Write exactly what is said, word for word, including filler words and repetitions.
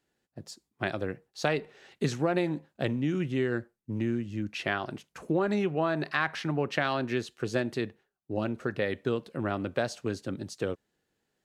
that's my other site, is running a New Year, New You challenge. twenty-one actionable challenges presented, one per day, built around the best wisdom in Stoic.